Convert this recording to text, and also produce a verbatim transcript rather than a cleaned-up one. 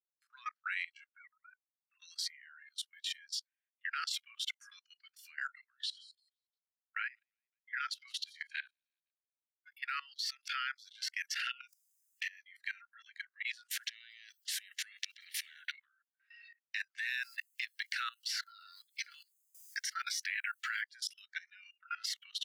broad range of government policy areas, which is you're not supposed to prop open fire doors, right? You're not supposed to do that. But, you know, sometimes it just gets hot, and you've got a really good reason for doing it, so you prop open the fire door. And then it becomes, uh, you know, it's not a standard practice. Look, I know we're not supposed to